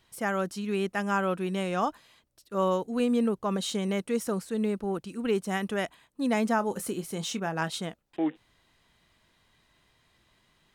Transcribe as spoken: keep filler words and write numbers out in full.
ဆရာတော်ကြီးတွေတန်ဃာတော်တွေနဲ့ရောဟိုဦးဝင်းမြင့်တို့ကော်မရှင်နဲ့တွဲဆုံဆွေးနွေးဖို့ဒီဥပဒေကြမ်းအတွက်ညှိနှိုင်းကြဖို့အစီအစဉ်ရှိပါလားရှင့်